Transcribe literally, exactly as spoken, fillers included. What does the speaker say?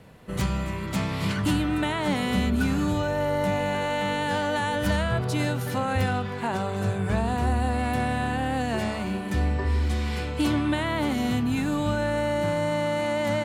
Emmanuel, I loved you for your power, right? Emmanuel.